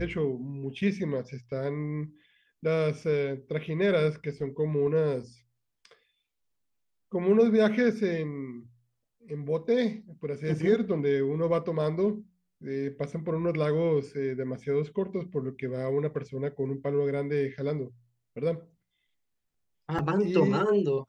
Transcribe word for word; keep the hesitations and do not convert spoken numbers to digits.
De hecho, muchísimas. Están las eh, trajineras, que son como unas, como unos viajes en, en bote, por así Ujú. decir, donde uno va tomando, eh, pasan por unos lagos eh, demasiados cortos, por lo que va una persona con un palo grande jalando, ¿verdad? Ah, van Y tomando.